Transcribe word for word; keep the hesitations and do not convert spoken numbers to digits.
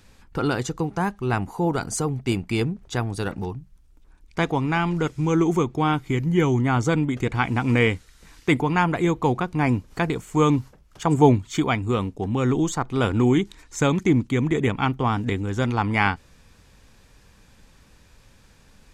thuận lợi cho công tác làm khô đoạn sông tìm kiếm trong giai đoạn bốn. Tại Quảng Nam, đợt mưa lũ vừa qua khiến nhiều nhà dân bị thiệt hại nặng nề. Tỉnh Quảng Nam đã yêu cầu các ngành, các địa phương trong vùng chịu ảnh hưởng của mưa lũ sạt lở núi sớm tìm kiếm địa điểm an toàn để người dân làm nhà.